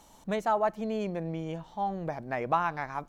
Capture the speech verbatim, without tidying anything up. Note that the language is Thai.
ไม่ทราบว่าที่นี่มันมีห้องแบบไหนบ้างครับ